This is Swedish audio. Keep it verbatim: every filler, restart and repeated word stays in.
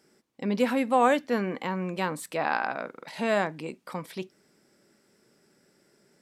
Ja, men det har ju varit en, en ganska hög konflikt